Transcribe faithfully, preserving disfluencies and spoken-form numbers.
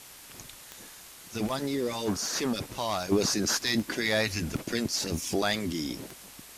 The one-year-old Sima Pi was instead created the Prince of Langye.